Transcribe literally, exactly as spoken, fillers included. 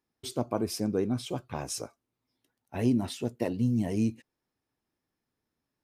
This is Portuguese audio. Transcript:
está aparecendo aí na sua casa, aí na sua telinha aí,